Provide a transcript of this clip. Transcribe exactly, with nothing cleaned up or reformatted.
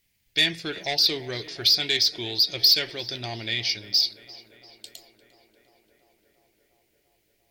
Bamford also wrote for Sunday schools of several denominations.